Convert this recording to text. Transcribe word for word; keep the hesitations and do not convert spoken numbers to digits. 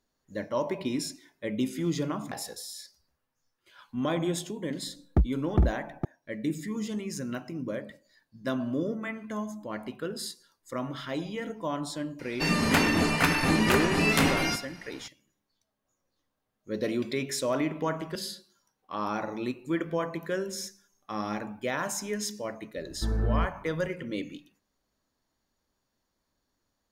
The topic is a diffusion of gases. My dear students, you know that a diffusion is nothing but the movement of particles from higher concentration to lower concentration. Whether you take solid particles or liquid particles or gaseous particles, whatever it may be.